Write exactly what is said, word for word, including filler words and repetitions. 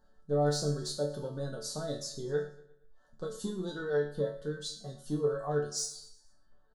There are some respectable men of science here, but few literary characters and fewer artists.